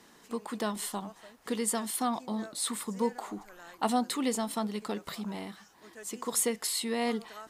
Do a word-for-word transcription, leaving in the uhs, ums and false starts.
beaucoup d'enfants, que les enfants ont, souffrent beaucoup. Avant tout, les enfants de l'école primaire. Ces cours sexuels